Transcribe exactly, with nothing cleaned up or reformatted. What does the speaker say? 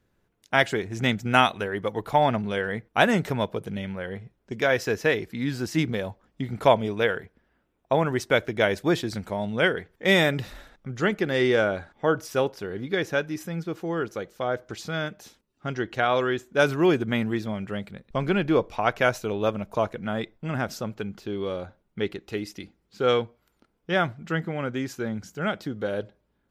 Actually, his name's not Larry, but we're calling him Larry. I didn't come up with the name Larry. The guy says, hey, if you use this email, you can call me Larry. I want to respect the guy's wishes and call him Larry. And I'm drinking a uh, hard seltzer. Have you guys had these things before? It's like five percent, one hundred calories. That's really the main reason why I'm drinking it. If I'm going to do a podcast at eleven o'clock at night, I'm going to have something to uh, make it tasty. So, yeah, I'm drinking one of these things. They're not too bad.